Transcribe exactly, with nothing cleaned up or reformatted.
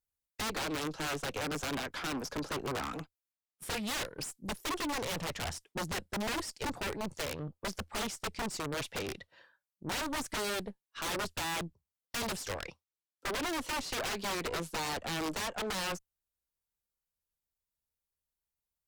ag-online plays like Amazon dot com was completely wrong. For years, the thinking on antitrust was that the most important thing was the price that consumers paid. Low was good, high was bad, end of story. But one of the things she argued is that um, that allows